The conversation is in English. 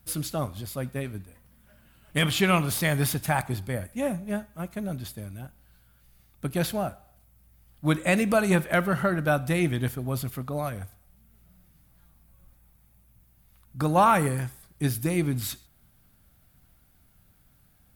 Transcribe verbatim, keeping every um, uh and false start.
some stones, just like David did. Yeah, but you don't understand, this attack is bad. Yeah, yeah, I can understand that. But guess what? Would anybody have ever heard about David if it wasn't for Goliath? Goliath is David's